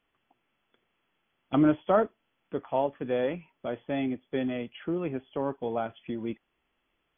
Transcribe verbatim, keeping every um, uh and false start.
I'm going to start the call today by saying it's been a truly historical last few weeks